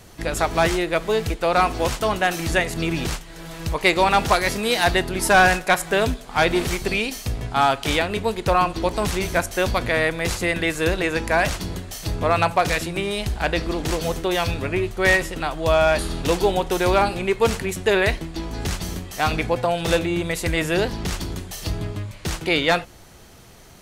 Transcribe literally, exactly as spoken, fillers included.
Kat supplier ke apa, kita orang potong dan design sendiri. Okey, korang nampak kat sini ada tulisan custom Aidilfitri. Ah, okey, yang ni pun kita orang potong sendiri custom pakai mesin laser, laser cut. Korang nampak kat sini ada grup-grup motor yang request nak buat logo motor dia orang. Ini pun kristal eh, yang dipotong melalui mesin laser. Okey, yang